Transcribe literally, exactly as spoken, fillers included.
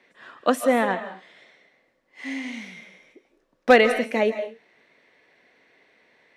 O sea, parece que hay